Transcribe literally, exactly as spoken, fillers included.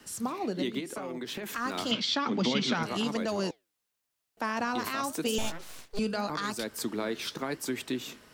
smaller than Ihr me, geht so eurem Geschäft I nach can't shop what she shop, even though it's five dollar outfit. You know, I seid zugleich streitsüchtig